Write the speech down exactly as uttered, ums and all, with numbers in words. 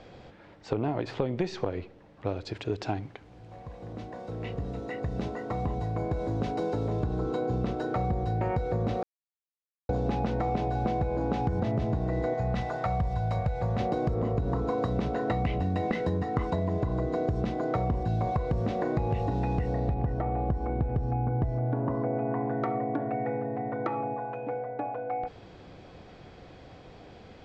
So now it's flowing this way relative to the tank.